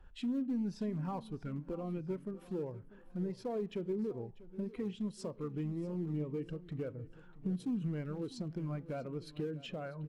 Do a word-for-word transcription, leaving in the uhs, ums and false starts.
She lived in the same house with him, but on a different floor, and they saw each other little, an occasional supper being the only meal they took together, when Sue's manner was something like that of a scared child.